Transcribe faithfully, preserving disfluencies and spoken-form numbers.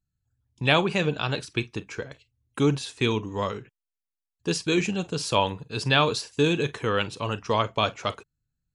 Now we have an unexpected track, Goodsfield Road. This version of the song is now its third occurrence on a drive-by truck.